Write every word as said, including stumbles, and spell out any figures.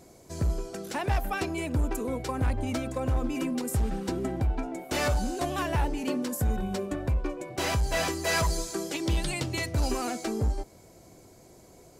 Heme fangi gutu kona kiri kono biri musuri. Nungala biri musuri. Imiri de tumatu.